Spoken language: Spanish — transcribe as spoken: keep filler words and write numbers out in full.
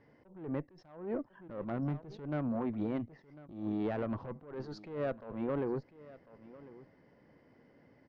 Le metes audio, normalmente suena muy bien y a lo mejor por eso es que a tu amigo le gusta.